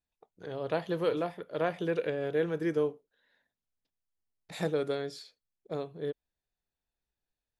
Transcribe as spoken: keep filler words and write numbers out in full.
آه، رايح ليف رايح رايح لر آآ ريال مدريد أهو. حلو ده ماشي. آه، إيه؟